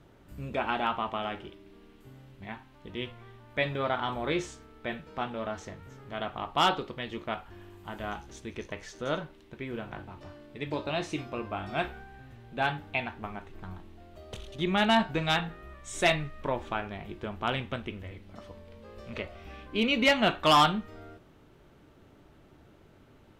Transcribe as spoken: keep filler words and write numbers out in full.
nggak ada apa-apa lagi. Ya, jadi Pandora Amoris, Pandora Sense. Nggak ada apa-apa, tutupnya juga ada sedikit tekstur, tapi udah nggak apa-apa. Jadi botolnya simple banget dan enak banget di tangan. Gimana dengan scent profile-nya? Itu yang paling penting dari parfum. Oke, ini dia nge-clone